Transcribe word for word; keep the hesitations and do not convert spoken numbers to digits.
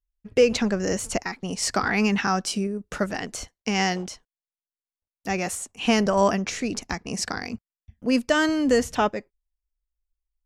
big chunk of this to acne scarring and how to prevent and, I guess, handle and treat acne scarring. We've done this topic